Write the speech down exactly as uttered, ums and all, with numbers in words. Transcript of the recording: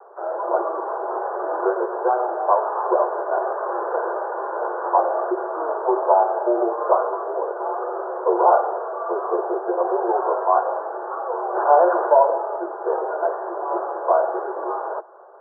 However, father, this day in nineteen sixty-five,